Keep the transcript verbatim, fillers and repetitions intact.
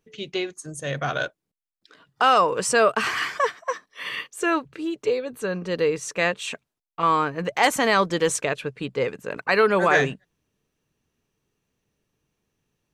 Pete Davidson say about it? Oh, so so Pete Davidson did a sketch on the S N L did a sketch with Pete Davidson. I don't know okay. why we